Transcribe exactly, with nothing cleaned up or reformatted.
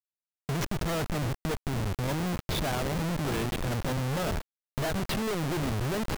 This is how it comes from one shallow bridge and then mud. That material gives great